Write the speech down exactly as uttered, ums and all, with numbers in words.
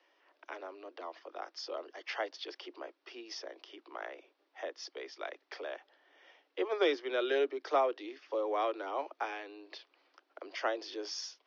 and I'm not down for that. So I, I try to just keep my peace and keep my headspace like clear. Even though it's been a little bit cloudy for a while now, and I'm trying to just